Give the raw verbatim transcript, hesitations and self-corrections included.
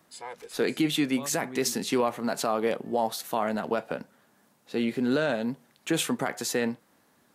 So it gives you the exact distance you are from that target whilst firing that weapon. So you can learn just from practicing